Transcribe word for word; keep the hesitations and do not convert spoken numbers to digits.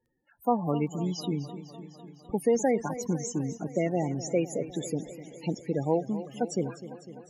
For at holde et ligsyn. Professor i retsmedicin og daværende statsadjudant Hans Peter Haugen fortæller.